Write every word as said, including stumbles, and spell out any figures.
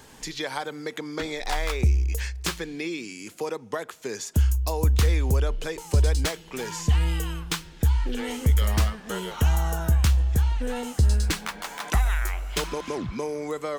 Teach you how to make a million, ayy. Tiffany for the breakfast. O J with a plate for the necklace. Make a heartbreaker. No, no, no, Moon River.